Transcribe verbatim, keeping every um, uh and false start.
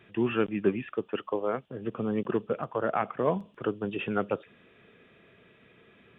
duże widowisko cyrkowe w wykonaniu grupy Accore Acro, które odbędzie się na placu